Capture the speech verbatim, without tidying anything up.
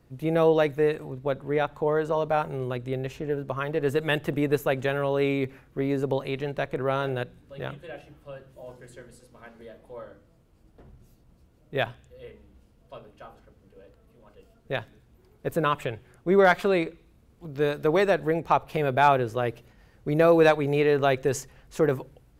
Do you know like the what React Core is all about and like the initiatives behind it? Is it meant to be this like generally reusable agent that could run? That like yeah. you could actually put all of your services behind React Core. Yeah. And plug with JavaScript into it if you wanted. Yeah, it's an option. We were actually the the way that Ringpop came about is like we know that we needed like this sort of